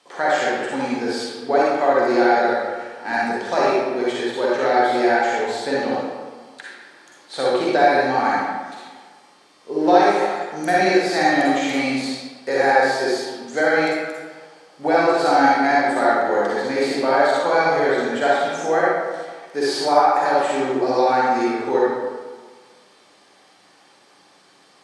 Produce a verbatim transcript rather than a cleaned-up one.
pressure between this white part of the idler and the plate, which is what drives the actual spindle. So keep that in mind. Like many of the Sanyo machines, it has this very well-designed magnifier board. There's an A C bias coil. Here's an adjustment for it. This slot helps you align the record